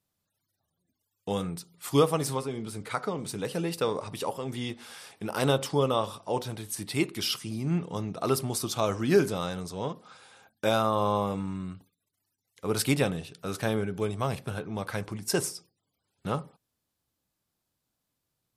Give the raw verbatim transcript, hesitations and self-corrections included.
Und früher fand ich sowas irgendwie ein bisschen kacke und ein bisschen lächerlich. Da habe ich auch irgendwie in einer Tour nach Authentizität geschrien und alles muss total real sein und so. Ähm, aber das geht ja nicht. Also das kann ich mit dem Bullen nicht machen. Ich bin halt nun mal kein Polizist. Ne?